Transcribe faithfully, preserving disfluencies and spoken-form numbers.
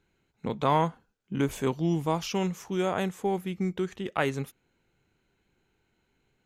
Nordin Le Férou war schon früher ein vorwiegend durch die Eisen